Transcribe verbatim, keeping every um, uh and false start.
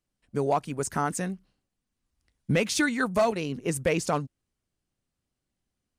Milwaukee, Wisconsin. Make sure your voting is based on